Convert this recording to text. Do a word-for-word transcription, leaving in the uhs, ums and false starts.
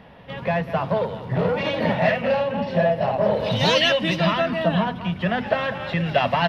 कैसा हो विधानसभा की जनता जिंदाबाद।